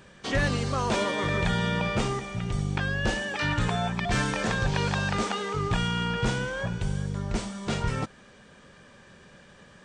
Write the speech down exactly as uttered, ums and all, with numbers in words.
anymore.